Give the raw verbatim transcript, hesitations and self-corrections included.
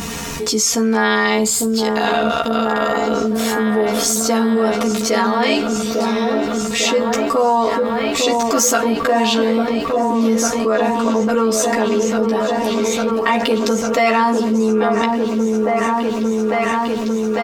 ti sa nájsť vo vzťahu a tak ďalej. Všetko, všetko sa ukáže neskôr ako obrovská výhoda. A keď to teraz vnímame.